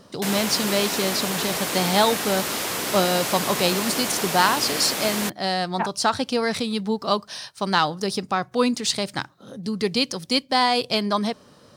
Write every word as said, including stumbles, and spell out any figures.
Om mensen een beetje, zal ik maar zeggen, te helpen uh, van oké okay, jongens, dit is de basis. En uh, want ja. dat zag ik heel erg in je boek ook. Van nou, dat je een paar pointers geeft. Nou, doe er dit of dit bij. En dan heb